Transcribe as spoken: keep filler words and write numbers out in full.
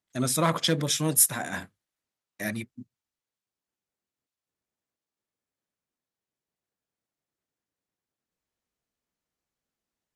أنا الصراحة كنت شايف برشلونة تستحقها، يعني